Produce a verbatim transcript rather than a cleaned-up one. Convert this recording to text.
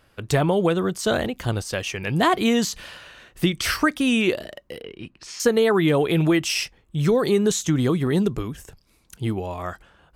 a demo, whether it's uh, any kind of session. And that is the tricky uh, scenario in which you're in the studio, you're in the booth, you are